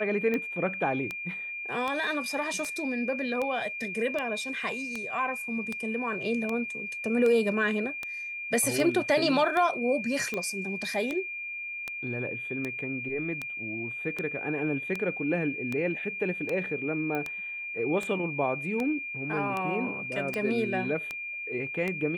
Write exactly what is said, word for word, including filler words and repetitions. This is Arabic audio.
عليه تاني أنت اتفرجت عليه. اه لا انا بصراحة شفته من باب اللي هو التجربة، علشان حقيقي اعرف هما بيتكلموا عن ايه، اللي هو انتوا انتوا بتعملوا ايه يا جماعة هنا. بس هو فهمته تاني الفيلم، مرة وهو بيخلص، انت متخيل؟ لا لا الفيلم كان جامد، والفكرة كان أنا أنا الفكرة كلها اللي هي الحتة اللي في الآخر لما وصلوا لبعضيهم هما الاتنين اه كانت بعد جميلة. اللف. كانت جميلة.